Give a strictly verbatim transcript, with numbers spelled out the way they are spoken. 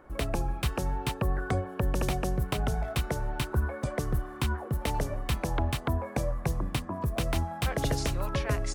Purchase your tracks